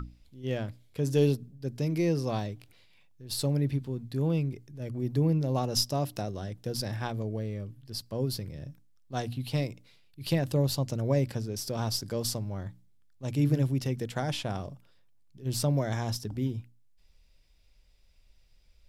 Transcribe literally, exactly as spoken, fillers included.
Yeah, because there's the thing is like there's so many people doing like we're doing a lot of stuff that like doesn't have a way of disposing it. Like you can't you can't throw something away because it still has to go somewhere. Like even if we take the trash out, there's somewhere it has to be.